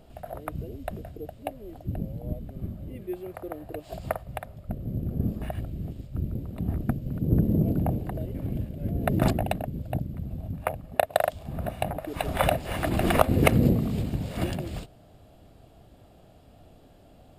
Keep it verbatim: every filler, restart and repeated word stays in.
І біжимо в сторону трохи.